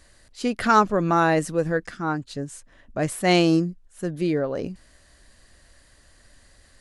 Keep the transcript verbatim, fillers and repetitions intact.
She compromised with her conscience by saying severely,